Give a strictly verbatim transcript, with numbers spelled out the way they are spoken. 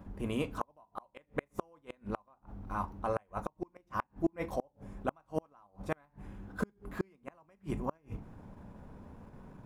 ทีนี้เขาก็บอกเอาเอสเปรสโซ่เย็นเราก็อ้าวอะไรวะก็พูดไม่ชัดพูดไม่ครบแล้วมาโทษเราใช่ไหมคือคืออย่างเงี้ยเราไม่ผิดเว้ย